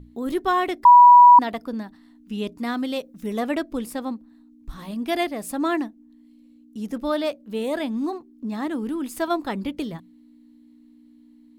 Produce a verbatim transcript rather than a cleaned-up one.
ഒരുപാട് നടക്കുന്ന വിയറ്റ്നാമിലെ വിളവെടുപ്പ് ഉത്സവം ഭയങ്കര രസമാണ്. ഇതുപോലെ വേറെങ്ങും ഞാൻ ഒരു ഉത്സവം കണ്ടിട്ടില്ല.